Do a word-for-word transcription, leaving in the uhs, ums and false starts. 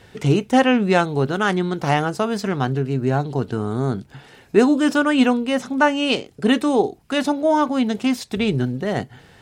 데이터를 위한 거든 아니면 다양한 서비스를 만들기 위한 거든 외국에서는 이런 게 상당히 그래도 꽤 성공하고 있는 케이스들이 있는데